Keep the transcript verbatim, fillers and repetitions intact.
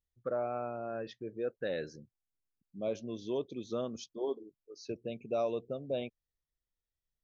para escrever a tese. Mas nos outros anos todos, você tem que dar aula também.